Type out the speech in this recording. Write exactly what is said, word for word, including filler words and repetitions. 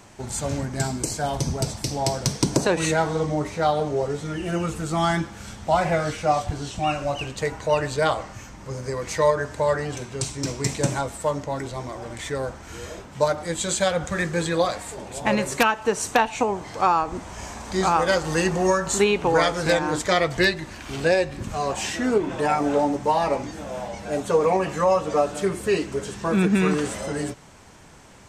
Somewhere down in southwest Florida. So we have a little more shallow waters, and it was designed by Harris Shop because this client wanted to take parties out, whether they were charter parties or just, you know, weekend have fun parties, I'm not really sure. But it's just had a pretty busy life. It's and it's got the special um, These, uh, it has lee boards, lee boards rather than yeah. It's got a big lead uh, shoe down along the bottom, and so it only draws about two feet, which is perfect mm-hmm. for these for these